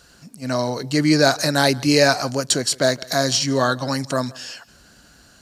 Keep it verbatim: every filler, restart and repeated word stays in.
you know, give you that, an idea of what to expect as you are going from